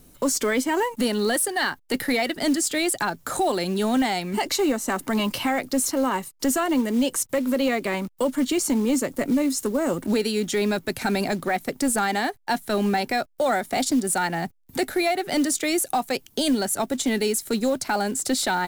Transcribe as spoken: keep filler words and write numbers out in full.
or storytelling? Then listen up. The creative industries are calling your name. Picture yourself bringing characters to life, designing the next big video game, or producing music that moves the world. Whether you dream of becoming a graphic designer, a filmmaker, or a fashion designer, the creative industries offer endless opportunities for your talents to shine.